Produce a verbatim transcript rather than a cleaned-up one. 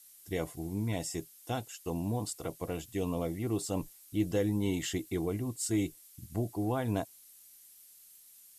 встряв в мясе так, что монстра, порожденного вирусом и дальнейшей эволюцией, буквально